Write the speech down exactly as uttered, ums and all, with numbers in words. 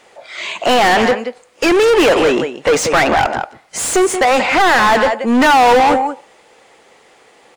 And immediately they sprang up, since they had no